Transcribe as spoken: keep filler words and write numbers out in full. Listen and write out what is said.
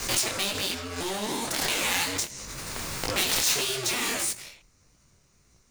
to maybe move ahead, make changes,